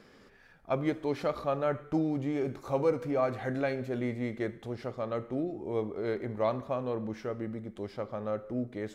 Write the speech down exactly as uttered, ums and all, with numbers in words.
अब ये तोशाखाना टू जी खबर थी, आज हेडलाइन चली जी कि तोशाखाना टू, इमरान खान और बुशरा बीबी की तोशाखाना टू केस